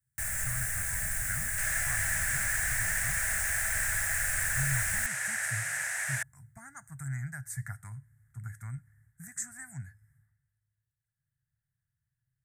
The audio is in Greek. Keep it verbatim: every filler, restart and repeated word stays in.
Πάνω από το ενενήντα τοις εκατό των παιχτών δεν ξοδεύουν.